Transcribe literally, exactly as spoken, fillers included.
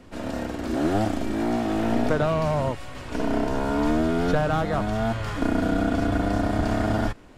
Pedal. Shut up.